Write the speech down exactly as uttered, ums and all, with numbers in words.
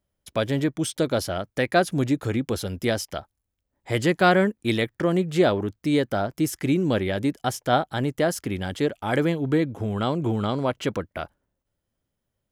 वाचपाचें जें पुस्तक आसा तेकाच म्हजी खरी पसंती आसता. हेजें कारण इलॅक्ट्रॉनिक जी आवृत्ती येता ती स्क्रीन मर्यादीत आसता आनी त्या स्क्रिनाचेर आडवें उबें घुंवडावन घुंवडावन वाचचें पडटा.